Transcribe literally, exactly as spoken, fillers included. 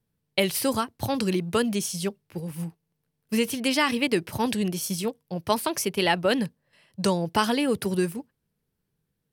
Elle saura prendre les bonnes décisions pour vous. Vous est-il déjà arrivé de prendre une décision en pensant que c'était la bonne, d'en parler autour de vous